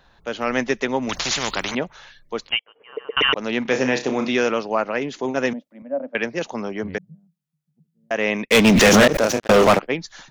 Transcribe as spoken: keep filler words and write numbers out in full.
personalmente tengo muchísimo cariño, pues cuando yo empecé en este mundillo de los Wargames fue una de mis primeras referencias cuando yo empecé en, en internet a hacer los Wargames,